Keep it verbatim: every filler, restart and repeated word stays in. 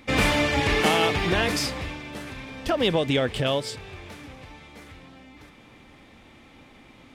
Uh, Max, tell me about the Arkells.